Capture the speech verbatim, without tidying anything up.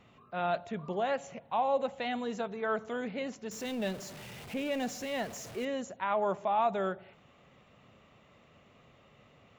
uh, to bless all the families of the earth through His descendants, He, in a sense, is our Father.